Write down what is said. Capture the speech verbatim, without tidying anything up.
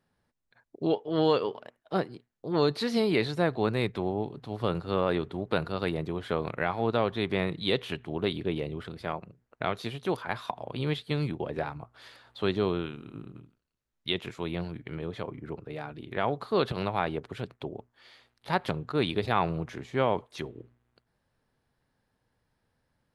我我呃，我之前也是在国内读读本科，有读本科和研究生，然后到这边也只读了一个研究生项目，然后其实就还好，因为是英语国家嘛，所以就也只说英语，没有小语种的压力。然后课程的话也不是很多，它整个一个项目只需要九